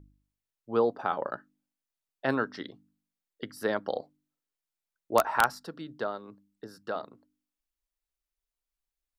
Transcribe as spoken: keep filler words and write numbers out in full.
willpower, energy. Example: what has to be done is done.